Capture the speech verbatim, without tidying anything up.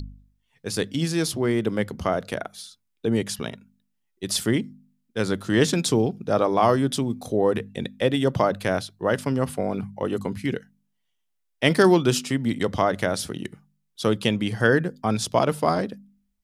It's the easiest way to make a podcast. Let me explain. It's free. There's a creation tool that allows you to record and edit your podcast right from your phone or your computer. Anchor will distribute your podcast for you, so it can be heard on Spotify,